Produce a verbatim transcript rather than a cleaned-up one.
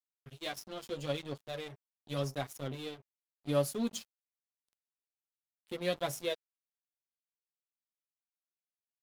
یسنا شجاعی دختر یازده ساله یاسوج که میاد وصیت